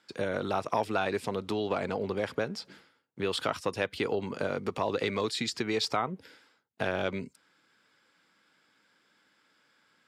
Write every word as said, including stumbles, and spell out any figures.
uh, laat afleiden van het doel waar je naar onderweg bent. Wilskracht, dat heb je om uh, bepaalde emoties te weerstaan. Um,